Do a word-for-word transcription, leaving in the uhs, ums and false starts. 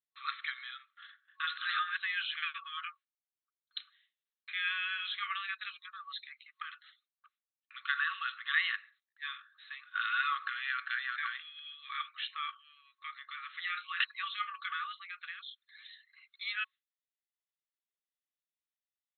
basicamente. Nós realmente tem um jogador que jogou para a Liga três do Canelas, que é aqui perto. No Canelas, de Gaia? Yeah, sim. Ah, ok, ok, ok. É o, é o Gustavo, qualquer coisa. Foi às Leste. Ele jogava no Canelas, Liga três. E